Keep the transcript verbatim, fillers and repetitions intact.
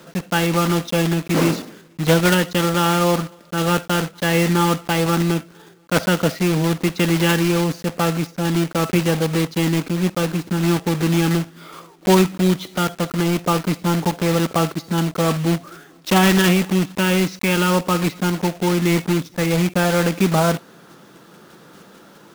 Taiwan और China के बीच झगड़ा चल रहा है और लगातार चाइना और ताइवान में कसाकसी होती चली जा रही है। उससे पाकिस्तानी काफ़ी ज़्यादा बेचैन है, क्योंकि पाकिस्तानियों को दुनिया में कोई पूछता तक नहीं। पाकिस्तान को केवल पाकिस्तान का अब्बू चाइना ही पूछता है, इसके अलावा पाकिस्तान को कोई नहीं पूछता। यही कारण है कि भारत